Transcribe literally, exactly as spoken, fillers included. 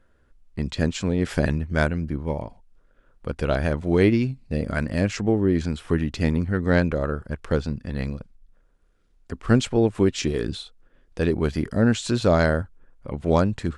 intentionally offend Madame Duval, but that I have weighty, nay, unanswerable reasons for detaining her granddaughter at present in England, the principal of which is, that it was the earnest desire of one to